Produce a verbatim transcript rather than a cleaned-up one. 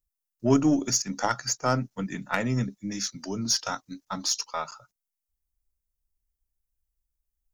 Urdu ist in Pakistan und in einigen indischen Bundesstaaten Amtssprache.